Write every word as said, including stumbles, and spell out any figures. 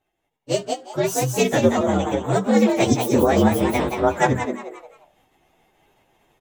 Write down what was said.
え、これ知ってるかどうかわかんないけど、このプロジェクトはいつ終わりますみたいなのわかる？